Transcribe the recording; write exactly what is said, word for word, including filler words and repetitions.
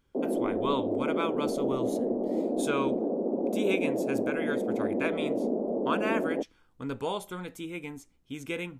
That's why. Well, what about Russell Wilson? So, T. Higgins has better yards per target. That means, on average, when the ball's thrown at T. Higgins, he's getting